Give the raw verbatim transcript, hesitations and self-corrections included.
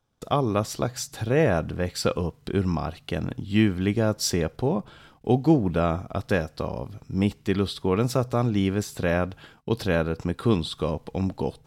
Alla slags träd växa upp ur marken, ljuvliga att se på och goda att äta av. Mitt i lustgården satte han livets träd och trädet med kunskap om gott